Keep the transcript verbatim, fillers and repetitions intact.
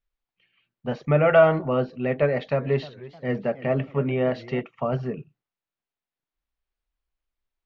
The Smilodon was later established as the California state fossil.